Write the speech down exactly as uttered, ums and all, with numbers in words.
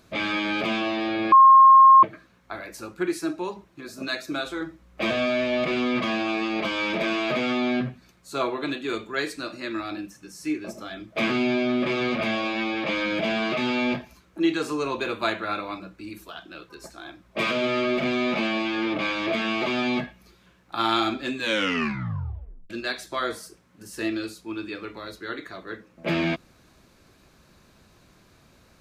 Alright, so pretty simple. Here's the next measure. So we're going to do a grace note hammer-on into the C this time. And he does a little bit of vibrato on the B flat note this time. Um, and the, the next bar is the same as one of the other bars we already covered.